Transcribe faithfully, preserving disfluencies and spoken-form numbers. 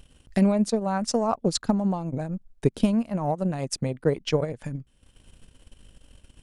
And when Sir Launcelot was come among them, the king and all the knights made great joy of him.